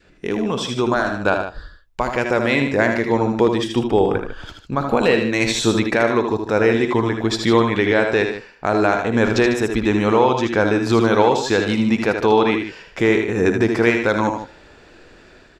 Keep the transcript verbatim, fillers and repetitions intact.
E uno si domanda pacatamente, anche con un po' di stupore, ma qual è il nesso di Carlo Cottarelli con le questioni legate alla emergenza epidemiologica, alle zone rosse, agli indicatori che eh, decretano